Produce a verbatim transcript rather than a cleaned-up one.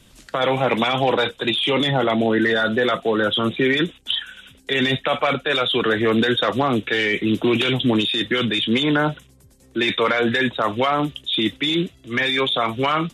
paros armados o restricciones a la movilidad de la población civil en esta parte de la subregión del San Juan, que incluye los municipios de Ismina, Litoral del San Juan, Sipí, Medio San Juan,